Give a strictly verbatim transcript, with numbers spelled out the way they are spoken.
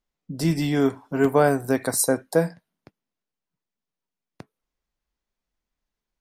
Did you rewind the cassette?